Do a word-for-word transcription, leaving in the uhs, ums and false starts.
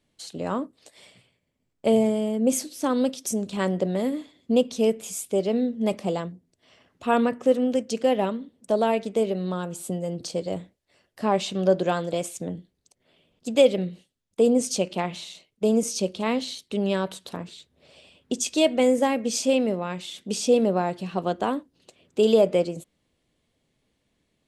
başlıyor. Ee, mesut sanmak için kendimi ne kağıt isterim ne kalem. Parmaklarımda cigaram, dalar giderim mavisinden içeri. Karşımda duran resmin. Giderim, deniz çeker, deniz çeker, dünya tutar. İçkiye benzer bir şey mi var, bir şey mi var ki havada? Deli eder